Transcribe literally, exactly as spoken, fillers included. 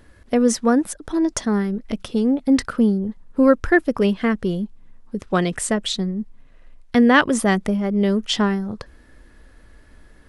There was once upon a time a king and queen who were perfectly happy, with one exception, and that was that they had no child.